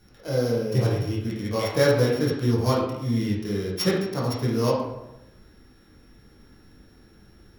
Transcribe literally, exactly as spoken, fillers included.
Øh, det var lidt ligegyldigt. Deres valgfest blev holdt i et øh, telt, der var stillet op